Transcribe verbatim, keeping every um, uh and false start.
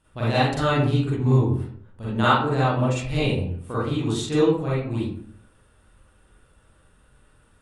By that time he could move, but not without much pain, for he was still quite weak.